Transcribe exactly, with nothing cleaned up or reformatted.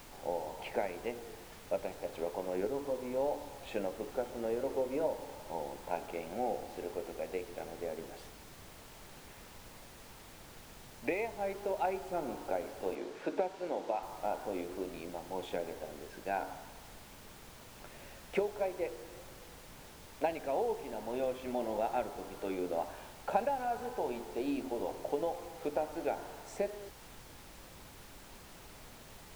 機会で、私たちはこの喜びを、主の復活の喜びを体験をすることができたのであります。礼拝と愛賛会というふたつの場というふうに今申し上げたんですが、教会で何か大きな催し物がある時というのは、必ずと言っていいほどこのふたつがセット